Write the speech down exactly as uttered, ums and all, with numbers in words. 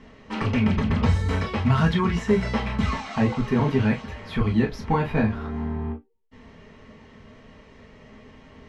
Ma radio au lycée, à écouter en direct sur yeps point f r.